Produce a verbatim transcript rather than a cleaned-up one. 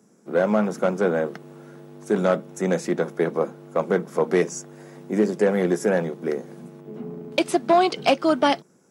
Rahman is concerned, I've still not seen a sheet of paper compared for bass. He just tell me you listen and you play. It's a point echoed by